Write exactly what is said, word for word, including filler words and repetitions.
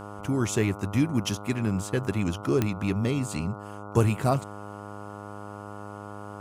to her, say if the dude would just get it in his head that he was good, he'd be amazing, but he constantly